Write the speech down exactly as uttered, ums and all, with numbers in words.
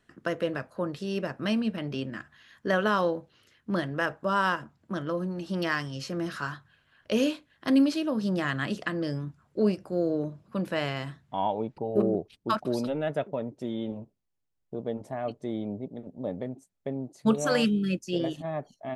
ไปเป็นแบบคนที่แบบไม่มีแผ่นดินน่ะ แล้วเราเหมือนแบบว่า เหมือนโรฮิงญา อย่างงี้ใช่ไหมคะ เอ๊ะ อันนี้ไม่ใช่โรฮิงญานะ อีกอันหนึ่ง อุยกูร์ คุณแฟร์ อ๋อ อุยกูร์ อุยกูร์นั่นน่าจะคนจีน คือเป็นชาวจีนที่เป็น เหมือนเป็น เป็นเชื้อ มุสลิมในจีเชื้อน ชาติ อา